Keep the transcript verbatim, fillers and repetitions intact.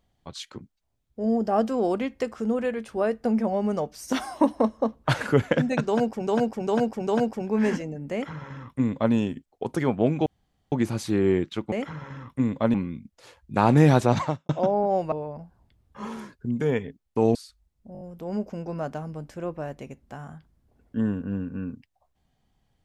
아직은. 어, 나도 어릴 때 그 노래를 좋아했던 경험은 없어. 아 그래? 근데 너무 궁 너무 궁 너무 궁 너무 궁금해지는데? 음 아니 어떻게 보면 원곡이 사실 쪼끔 네? 음 아니 음 난해하잖아. 어 뭐. 근데 너 어 너무 궁금하다. 한번 들어봐야 되겠다. 음음음.